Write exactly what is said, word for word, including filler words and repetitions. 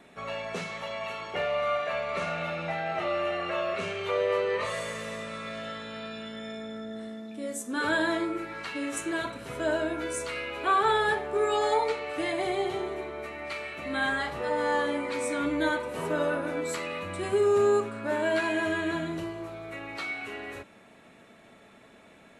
Guess mine is not the first heartbroken. My eyes are not the first to cry.